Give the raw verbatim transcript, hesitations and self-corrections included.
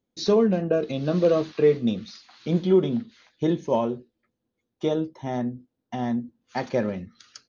Sold under a number of trade names, including Hilfol, Kelthane and Acheron.